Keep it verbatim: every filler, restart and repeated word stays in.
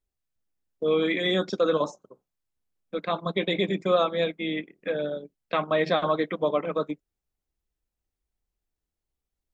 তো এই হচ্ছে তাদের অস্ত্র। তো ঠাম্মাকে ডেকে দিত, আমি আর কি আহ, ঠাম্মা এসে আমাকে একটু বকা টকা দিত।